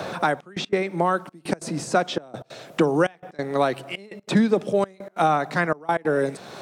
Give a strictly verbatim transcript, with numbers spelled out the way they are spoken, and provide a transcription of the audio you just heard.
I appreciate Mark because he's such a direct and like to the point uh, kind of writer. And